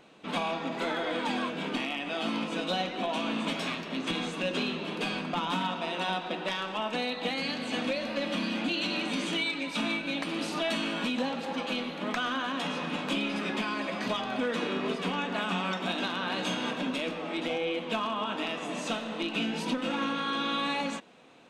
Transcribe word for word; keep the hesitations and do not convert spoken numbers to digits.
Adams and Leghorns resist the beat, bobbing up and down while they're dancing with their feet. He's a singing, swinging rooster. He loves to improvise. He's the kind of clunker who was born to harmonize. And every day at dawn, as the sun begins to rise.